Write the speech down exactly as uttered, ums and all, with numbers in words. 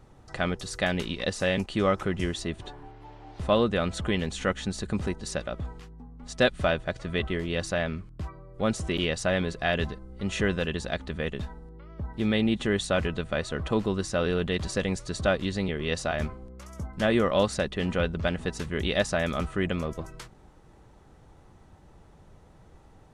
camera to scan the S I N Q R code you received. Follow the on-screen instructions to complete the setup. Step five. Activate your E S I M. Once the E S I M is added, ensure that it is activated. You may need to restart your device or toggle the cellular data settings to start using your E S I M. Now you are all set to enjoy the benefits of your E S I M on Freedom Mobile.